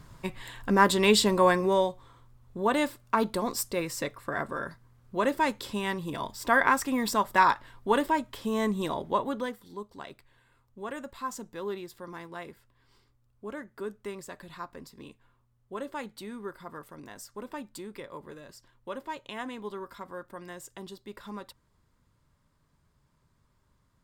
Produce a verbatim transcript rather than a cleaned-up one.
imagination going, well, what if I don't stay sick forever? What if I can heal? Start asking yourself that. What if I can heal? What would life look like? What are the possibilities for my life? What are good things that could happen to me? What if I do recover from this? What if I do get over this? What if I am able to recover from this and just become a